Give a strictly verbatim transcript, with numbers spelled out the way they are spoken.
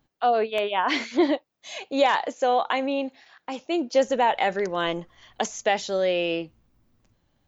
Oh, yeah, yeah. Yeah, so I mean, I think just about everyone, especially